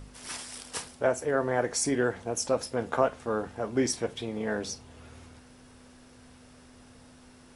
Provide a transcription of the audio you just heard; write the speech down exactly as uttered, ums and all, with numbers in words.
That's aromatic cedar. That stuff's been cut for at least fifteen years.